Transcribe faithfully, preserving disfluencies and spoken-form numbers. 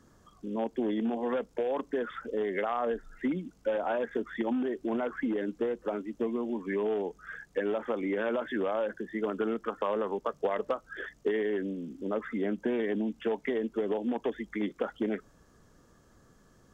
no tuvimos reportes eh, graves, sí, eh, a excepción de un accidente de tránsito que ocurrió en la salida de la ciudad, específicamente en el trazado de la ruta cuarta, eh, un accidente en un choque entre dos motociclistas quienes